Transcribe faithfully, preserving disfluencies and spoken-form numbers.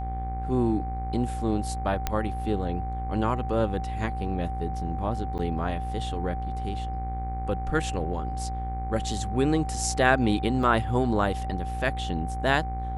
who, influenced by party feeling, are not above attacking methods and possibly my official reputation, but personal ones, wretches willing to stab me in my home life and affections that,